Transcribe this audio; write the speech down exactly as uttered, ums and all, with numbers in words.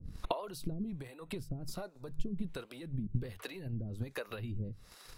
और इस्लामी बहनों के साथ साथ बच्चों की तरबियत भी बेहतरीन अंदाज में कर रही है।